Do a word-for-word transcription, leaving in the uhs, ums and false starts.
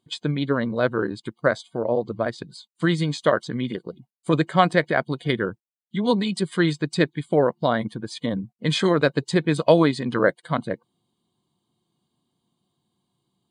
which the metering lever is depressed for all devices. Freezing starts immediately. For the contact applicator, you will need to freeze the tip before applying to the skin. Ensure that the tip is always in direct contact